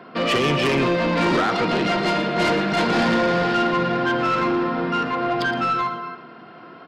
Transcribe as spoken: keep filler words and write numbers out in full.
changing rapidly.